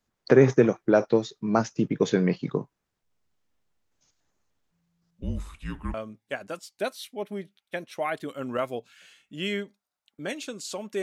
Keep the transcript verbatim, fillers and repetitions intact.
tres de los platos más típicos en México. Oof, you um, yeah, that's that's what we can try to unravel. You mentioned something